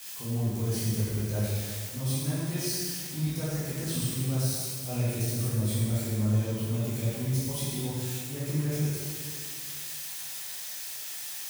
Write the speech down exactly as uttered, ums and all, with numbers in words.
cómo lo puedes interpretar. No sin antes invitarte a que te suscribas para que esta información baje de manera automática a tu dispositivo y a que me